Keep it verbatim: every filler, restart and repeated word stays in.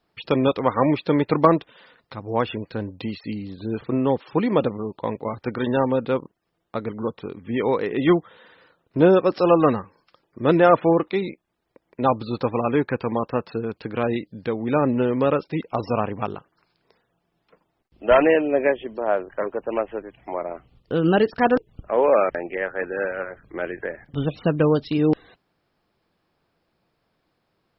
ነጥብ አምስት ሜትር ባንድ ከዋሽንግተን ዲሲ ዝፍኖ ፉሊ መደብ ቋንቋ ትግርኛ መደብ አገልግሎት ቪኦኤ እዩ ንቀጽለለና መን ያፈወርቂ ናብዙ ተፈላላዩ ከተማታት ትግራይ ደዊላን መረጽቲ አዘራሪባላ ዳንኤል ነጋሽ ይባል ካብ ከተማ ሰቲት ሁመራ መሪጽ ካደ አዎ እንጌ ኸደ መሪጽ ብዙሕ ሰብ ደወጽዩ